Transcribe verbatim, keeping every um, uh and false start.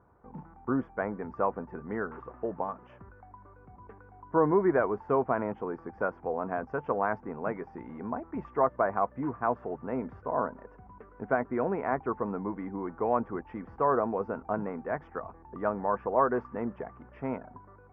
Bruce banged himself into the mirrors a whole bunch. For a movie that was so financially successful and had such a lasting legacy, you might be struck by how few household names star in it. In fact, the only actor from the movie who would go on to achieve stardom was an unnamed extra, a young martial artist named Jackie Chan.